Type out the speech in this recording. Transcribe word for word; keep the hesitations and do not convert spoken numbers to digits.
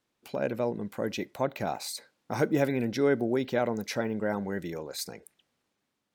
Player Development Project podcast. I hope you're having an enjoyable week out on the training ground wherever you're listening.